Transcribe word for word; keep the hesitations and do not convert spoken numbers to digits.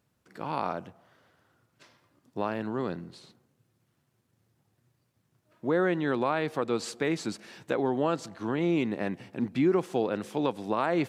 God lie in ruins? Where in your life are those spaces that were once green and, and beautiful and full of life